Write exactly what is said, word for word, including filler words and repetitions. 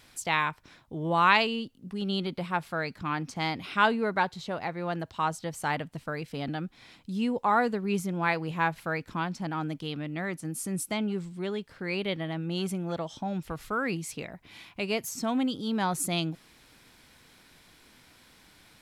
staff, why we needed to have furry content, how you were about to show everyone the positive side of the furry fandom. You are the reason why we have furry content on the Game of Nerds. And since then, you've really created an amazing little home for furries here. I get so many emails saying,